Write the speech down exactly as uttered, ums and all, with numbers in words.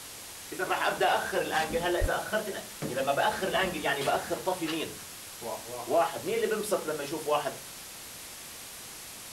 اذا راح ابدا اخر الانجل. هلا اذا اخرت اذا ما باخر الانجل يعني باخر طفي مين؟ واحد. واحد. مين اللي بنبسط لما يشوف واحد؟